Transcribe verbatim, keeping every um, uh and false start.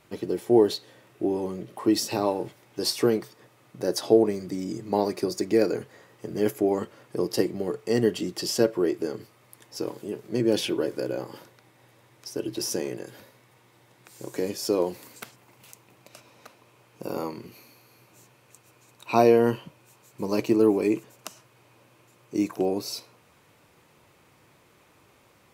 molecular force will increase how the strength that's holding the molecules together, and therefore it'll take more energy to separate them. So, you know, maybe I should write that out instead of just saying it. Okay, so um, higher molecular weight equals